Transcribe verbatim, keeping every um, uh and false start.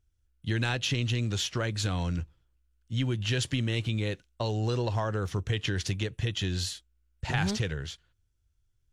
You're not changing the strike zone. You would just be making it a little harder for pitchers to get pitches past mm-hmm. hitters.